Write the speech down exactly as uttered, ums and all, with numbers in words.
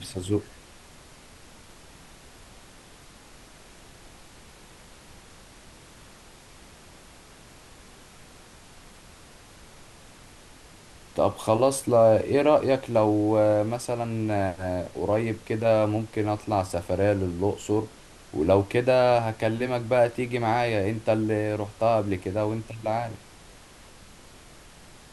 الزوق. طب خلاص، لا ايه رأيك لو آه، مثلا آه، قريب كده ممكن اطلع سفرية للأقصر؟ ولو كده هكلمك بقى تيجي معايا، انت اللي رحتها قبل كده وانت اللي عارف.